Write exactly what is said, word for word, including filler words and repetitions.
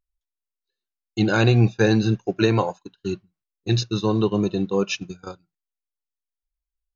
In einigen Fällen sind Probleme aufgetreten, insbesondere mit den deutschen Behörden.